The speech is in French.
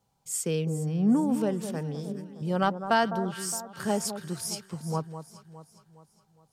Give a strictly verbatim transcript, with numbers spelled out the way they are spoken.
C'est une nouvelle famille. Il n'y en a pas de presque d'aussi pour moi.